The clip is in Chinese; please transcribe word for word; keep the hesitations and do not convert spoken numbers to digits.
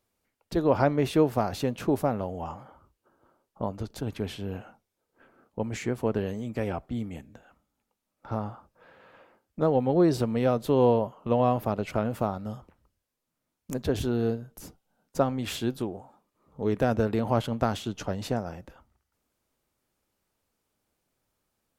这个我还没修法，先触犯龙王，哦，这这就是我们学佛的人应该要避免的，哈。那我们为什么要做龙王法的传法呢？那这是藏密始祖伟大的莲花生大师传下来的。